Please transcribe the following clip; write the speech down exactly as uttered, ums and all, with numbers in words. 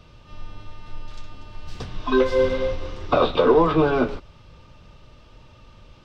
Осторожно.